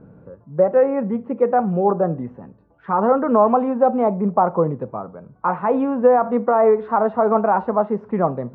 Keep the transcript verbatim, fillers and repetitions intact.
ব্যাটারির দিক থেকে এটা মোর দ্যান ডিসেন্ট। সাধারণত নর্মাল ইউজে আপনি একদিন পার করে নিতে পারবেন, আর হাই ইউজে আপনি প্রায় সাড়ে ছয় ঘন্টার আশেপাশে স্ক্রিন অন টাইম